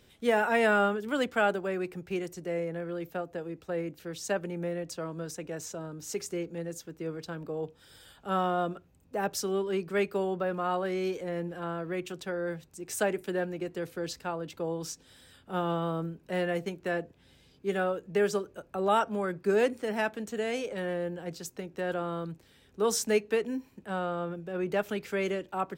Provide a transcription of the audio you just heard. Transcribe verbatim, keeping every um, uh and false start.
Yeah, I um, was really proud of the way we competed today, and I really felt that we played for seventy minutes, or almost, I guess, um, sixty-eight minutes with the overtime goal. Um, absolutely great goal by Molly and uh, Rachel Turr. Excited for them to get their first college goals. Um, and I think that, you know, there's a, a lot more good that happened today, and I just think that um, a little snake bitten, um, but we definitely created opportunities.